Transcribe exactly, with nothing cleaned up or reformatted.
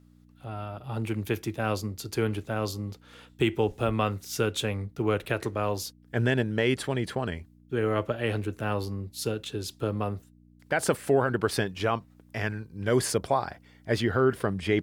uh, one hundred fifty thousand to two hundred thousand people per month searching the word kettlebells. And then in May twenty twenty, we were up at eight hundred thousand searches per month. That's a four hundred percent jump and no supply. As you heard from J